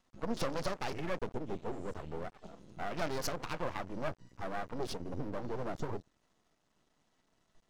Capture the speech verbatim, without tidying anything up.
咁上個手大起咧就準備保護個頭部啦。誒，因為你嘅手打到下邊咧，係嘛？咁你上邊空擋咗㗎嘛，所以